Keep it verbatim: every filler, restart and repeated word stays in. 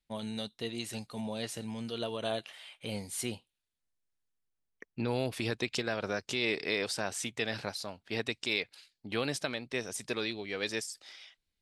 o no te dicen cómo es el mundo laboral en sí. No, fíjate que la verdad que, eh, o sea, sí tienes razón. Fíjate que yo honestamente, así te lo digo, yo a veces